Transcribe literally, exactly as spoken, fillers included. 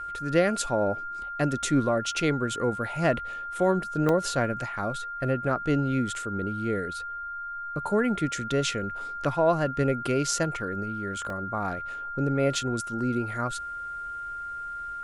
The dance hall and the two large chambers overhead formed the north side of the house and had not been used for many years. According to tradition, the hall had been a gay center in the years gone by, when the mansion was the leading house